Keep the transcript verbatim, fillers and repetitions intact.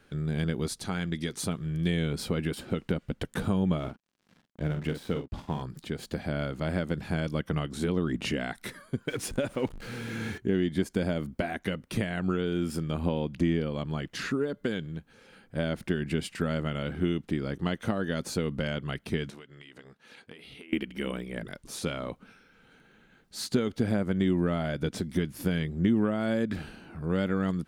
and, and it was time to get something new. So I just hooked up a Tacoma, and I'm just so pumped just to have, I haven't had like an auxiliary jack. That's how, I mean, just to have backup cameras and the whole deal. I'm like tripping after just driving a hoopty. Like my car got so bad, my kids wouldn't even, they hated going in it. So stoked to have a new ride. That's a good thing. New ride right around the